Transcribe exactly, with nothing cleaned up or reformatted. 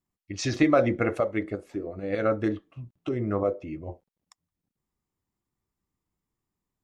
Il sistema di prefabbricazione era del tutto innovativo.